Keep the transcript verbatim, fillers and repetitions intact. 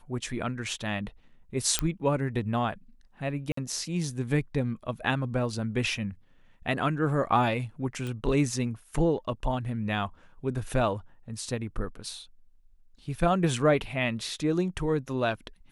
which we understand is Sweetwater did not, had again seized the victim of Amabel's ambition, and under her eye, which was blazing full upon him now with a fell and steady purpose, he found his right hand stealing toward the left